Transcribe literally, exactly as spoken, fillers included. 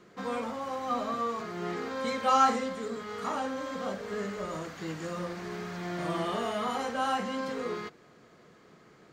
राही